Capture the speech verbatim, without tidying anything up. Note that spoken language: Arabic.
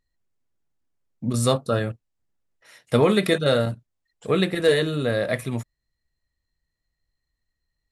بالظبط ايوه. طب قول لي كده، قول لي كده ايه الاكل المفضل؟